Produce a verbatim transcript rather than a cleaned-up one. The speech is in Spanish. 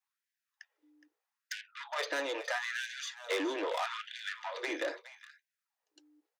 Luego están encadenados el uno al otro de por vida.